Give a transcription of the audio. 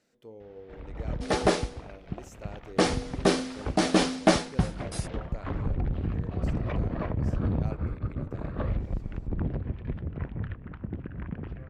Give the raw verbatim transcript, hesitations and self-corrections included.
legato all'estate